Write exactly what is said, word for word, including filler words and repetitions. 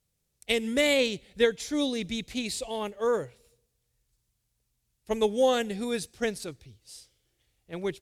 And may there truly be peace on earth from the one who is Prince of Peace, and which